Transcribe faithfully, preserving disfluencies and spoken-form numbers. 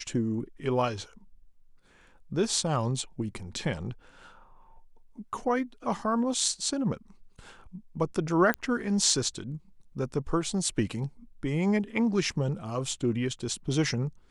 to Eliza. This sounds, we contend, quite a harmless sentiment, but the director insisted that the person speaking, being an Englishman of studious disposition,